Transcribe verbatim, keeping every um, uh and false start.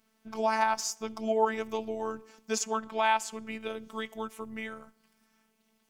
glass, the glory of the Lord. This word glass would be the Greek word for mirror.